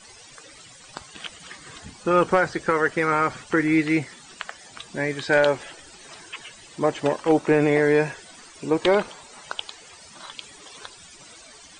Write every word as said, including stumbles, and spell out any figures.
So the plastic cover came off pretty easy. Now you just have much more open area to look at.